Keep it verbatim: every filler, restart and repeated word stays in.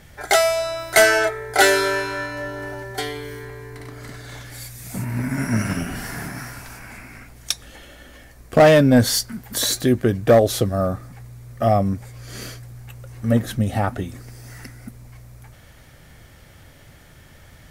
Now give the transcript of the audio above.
Playing this stupid dulcimer um, makes me happy.